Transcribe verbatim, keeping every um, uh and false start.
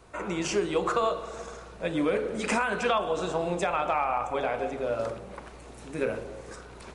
你是游客，呃，以为一看知道我是从加拿大回来的这个这个人，